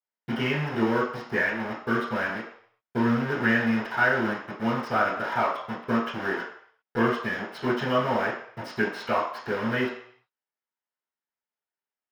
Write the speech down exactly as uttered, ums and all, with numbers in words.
He gained the door of his den on the first landing, a room that ran the entire length of one side of the house from front to rear, burst in, switching on the light, and stood stock still amazed.